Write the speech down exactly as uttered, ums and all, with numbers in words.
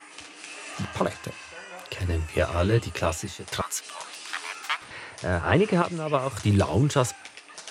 Die Palette. Kennen wir alle, die klassische Transport. Äh, einige haben aber auch die Lounge als